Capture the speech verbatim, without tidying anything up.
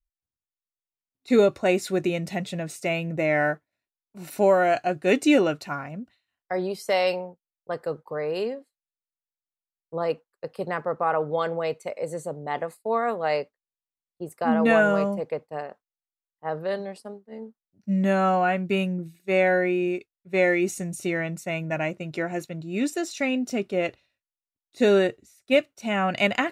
to a place with the intention of staying there for a, a good deal of time. Are you saying like a grave? Like a kidnapper bought a one-way ticket? Is this a metaphor? Like he's got a no. one-way ticket to heaven or something? No, I'm being very, very sincere in saying that I think your husband used this train ticket to skip town and act